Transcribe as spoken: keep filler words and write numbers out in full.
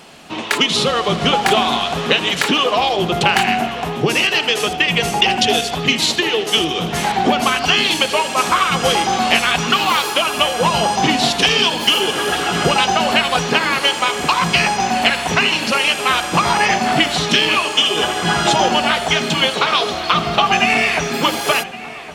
We serve a good God, and he's good all the time. When enemies are digging ditches, he's still good. When my name is on the highway, and I know I've done no wrong, he's still good. When I don't have a dime in my pocket, and pains are in my body, he's still good. So when I get to his house, I'm coming in with thanks.